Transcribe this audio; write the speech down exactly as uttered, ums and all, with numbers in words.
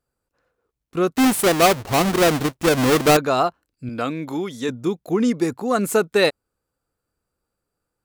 ಪ್ರತೀ ಸಲ ಭಾಂಗ್ರಾ ನೃತ್ಯ ನೋಡ್ದಾಗ ನಂಗೂ ಎದ್ದು ಕುಣೀಬೇಕು ಅನ್ಸತ್ತೆ.